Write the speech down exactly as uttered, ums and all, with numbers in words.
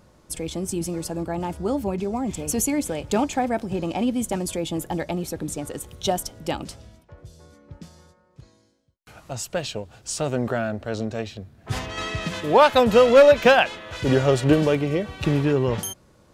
Demonstrations using your Southern Grind knife will void your warranty. So seriously, don't try replicating any of these demonstrations under any circumstances. Just don't. A special Southern Grind presentation. Welcome to Will It Cut? With your host Dune Buggy here. Can you do a little